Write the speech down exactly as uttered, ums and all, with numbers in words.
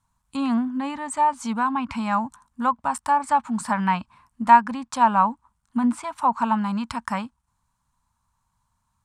इं नैरोजा जिबा मायथाइयाव ब्लकबास्टार जाफुंसारनाय दागड़ी चालआव मोनसे फाव खालामनायनि थाखाय